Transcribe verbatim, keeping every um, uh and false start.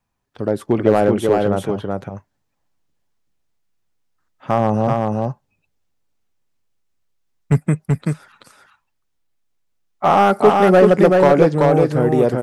थोड़ा स्कूल के थोड़ा बारे में स्कूल के बारे में सोचना था। सोचना था। हाँ हाँ। हाँ हाँ। आ कुछ नहीं आ भाई, कुछ नहीं मतलब भाई, मतलब कॉलेज में हूँ, कॉलेज में थर्ड हूँ ईयर